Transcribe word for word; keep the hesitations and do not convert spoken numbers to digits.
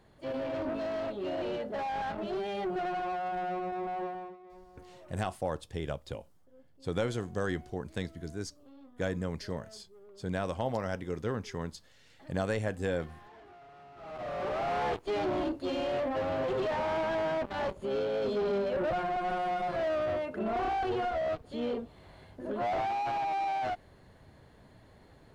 and how far it's paid up till. So those are very important things because this guy had no insurance. So now the homeowner had to go to their insurance, and now they had to.